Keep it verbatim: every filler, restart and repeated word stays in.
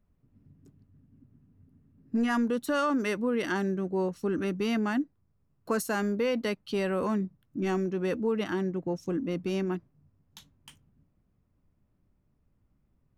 Nyamdu toy on ɓe ɓuri andugo fulɓe be man? Kosam be dakkere on nyamdu ɓe ɓuri andugo fulɓe be man.